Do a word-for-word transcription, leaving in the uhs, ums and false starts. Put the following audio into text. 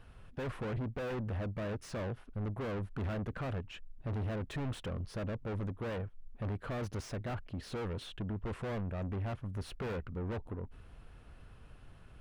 Therefore he buried the head by itself in the grove behind the cottage, and he had a tombstone set up over the grave, and he caused a sagaki service to be performed on behalf of the spirit of the Rokurok.